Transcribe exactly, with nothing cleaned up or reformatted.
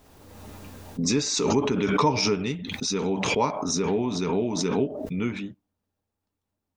dix route de Corgenay, zéro trois, zéro zéro zéro Neuvy